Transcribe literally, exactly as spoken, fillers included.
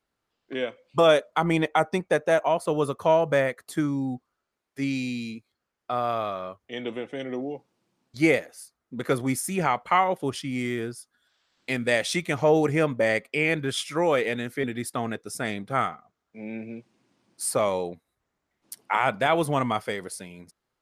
Yeah. But I mean, I think that that also was a callback to the uh, end of Infinity War. Yes, because we see how powerful she is in that she can hold him back and destroy an Infinity Stone at the same time. Mm-hmm. So I, that was one of my favorite scenes.